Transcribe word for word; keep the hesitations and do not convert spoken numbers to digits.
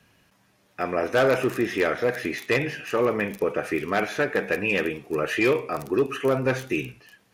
Amb les dades oficials existents, solament pot afirmar-se que tenia vinculació amb grups clandestins.